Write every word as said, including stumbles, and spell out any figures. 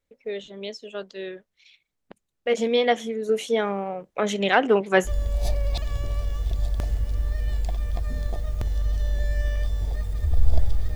que j'aime bien ce genre de... Ben, j'aime bien la philosophie en, en général, donc vas-y.